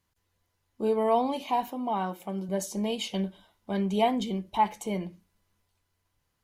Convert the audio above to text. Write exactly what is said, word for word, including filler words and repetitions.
We were only half a mile from the destination when the engine packed in.